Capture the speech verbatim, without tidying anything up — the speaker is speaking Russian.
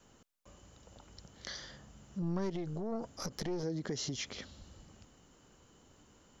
мери гу отрезать косички.